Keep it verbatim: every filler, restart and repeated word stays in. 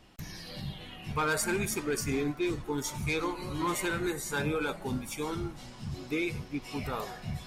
Para ser vicepresidente o consejero no será necesaria la condición de diputado.